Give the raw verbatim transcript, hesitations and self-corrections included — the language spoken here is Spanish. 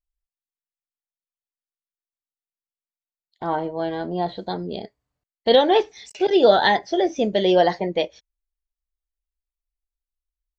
Ay, bueno, amiga, yo también. Pero no es, yo digo, a- yo le siempre le digo a la gente,